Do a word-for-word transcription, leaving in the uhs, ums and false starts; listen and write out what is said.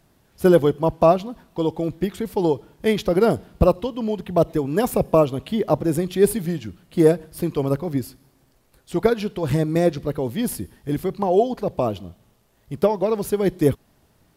Você levou para uma página, colocou um pixel e falou, ei, Instagram, para todo mundo que bateu nessa página aqui, apresente esse vídeo, que é sintoma da calvície. Se o cara digitou remédio para calvície, ele foi para uma outra página. Então agora você vai ter